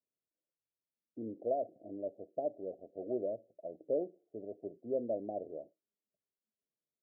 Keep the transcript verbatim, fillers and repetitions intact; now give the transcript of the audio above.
Inclòs en les estàtues assegudes, els peus sobresortien del marge.